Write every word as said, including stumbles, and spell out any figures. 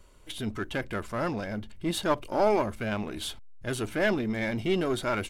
and protect our farmland, he's helped all our families. As a family man, he knows how to